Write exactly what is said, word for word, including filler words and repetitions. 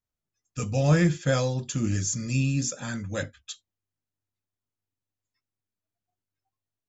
The boy fell to his knees and wept.